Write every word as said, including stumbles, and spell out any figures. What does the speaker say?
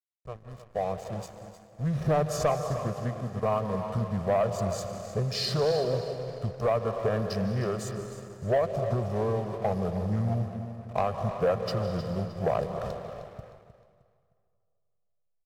Bosses, we had something that we could run on two devices and show to product engineers what the world on a new architecture would look like.